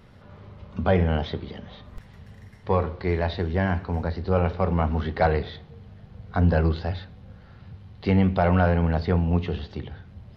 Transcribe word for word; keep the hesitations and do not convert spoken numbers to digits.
bailan las sevillanas. Porque las sevillanas, como casi todas las formas musicales andaluzas, tienen para una denominación muchos estilos.